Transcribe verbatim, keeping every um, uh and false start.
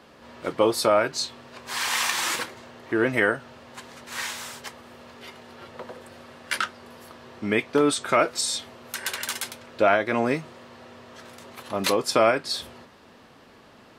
at both sides, here and here. Make those cuts diagonally on both sides.